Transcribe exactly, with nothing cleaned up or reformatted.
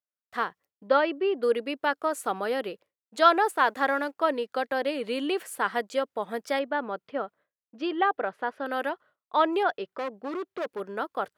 ତଥା ଦୈବୀ ଦୁର୍ବିପାକ ସମୟରେ ଜନସାଧାରଣଙ୍କ ନିକଟରେ ରିଲିଫ୍ ସାହାଯ୍ୟ ପହଞ୍ଚାଇବା ମଧ୍ୟ ଜିଲ୍ଲା ପ୍ରଶାସନର ଅନ୍ୟ ଏକ ଗୁରୁତ୍ୱପୂର୍ଣ୍ଣ କର୍ତ୍ତବ୍ୟ ।